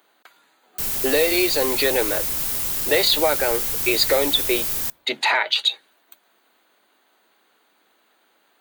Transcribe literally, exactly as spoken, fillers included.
Ladies and gentlemen, this wagon is going to be detached.